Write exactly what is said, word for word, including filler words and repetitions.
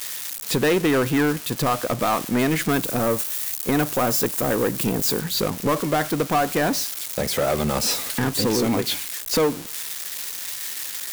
Today they are here to talk about management of anaplastic thyroid cancer. So welcome back to the podcast. Thanks for having us. Absolutely. Thanks so much. So